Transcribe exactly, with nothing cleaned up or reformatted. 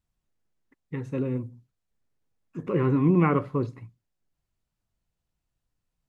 يا سلام. طيب يعني مين ما يعرفهاش دي؟